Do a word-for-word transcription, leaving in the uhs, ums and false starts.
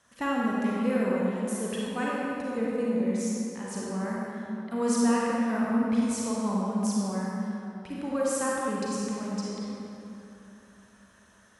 found that their heroine had slipped quite through their fingers, as it were, and was back in her own peaceful home once more, people were sadly disappointed.